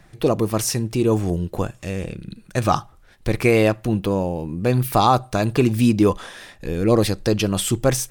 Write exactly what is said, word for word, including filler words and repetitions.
tu la puoi far sentire ovunque e, e va, perché appunto ben fatta, anche il video, eh, loro si atteggiano a superstar,